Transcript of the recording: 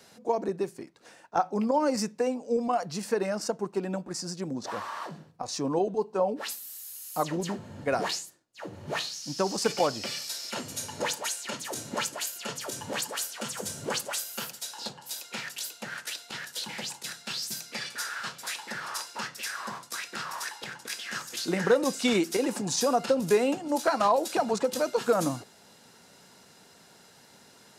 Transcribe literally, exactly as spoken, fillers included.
cobre defeito. Ah, o Noise tem uma diferença porque ele não precisa de música. Acionou o botão, agudo, grave. Então você pode... Lembrando que ele funciona também no canal que a música estiver tocando.